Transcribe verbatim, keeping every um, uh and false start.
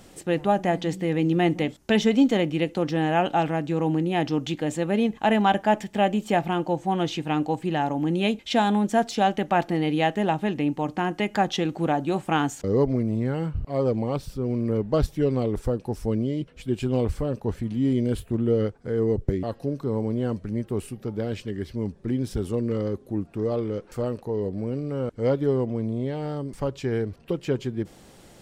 spre toate aceste evenimente. Președintele director general al Radio România, Georgica Severin, a remarcat tradiția francofonă și francofilă a României și a anunțat și alte parteneriate la fel de importante ca cel cu Radio France. România a rămas un bastion al francofoniei și de ce nu al francofiliei în estul Europei. Acum că România a împlinit o sută de ani și ne găsim în plin sezon cultural franco-român, Radio România face tot ceea ce de